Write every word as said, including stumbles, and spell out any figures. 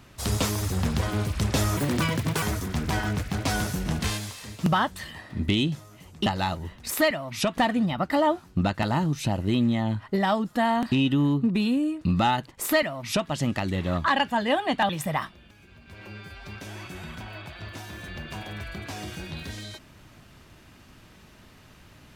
Bat. Bi. Lau. Zero. Sop. Sardina, bakalau. Bakalau, sardina. Lauta. Hiru. Bi. Bat. Zero. Sopa zen kaldero. Arratsaldeon eta olizera.